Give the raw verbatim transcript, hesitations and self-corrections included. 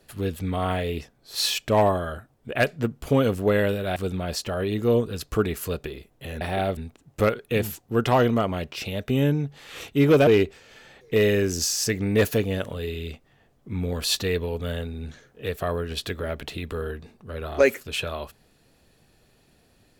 with my star, at the point of where that I have with my Star Eagle, it's pretty flippy. And I have, but if we're talking about my champion eagle, that is significantly more stable than if I were just to grab a T-bird right off like, the shelf.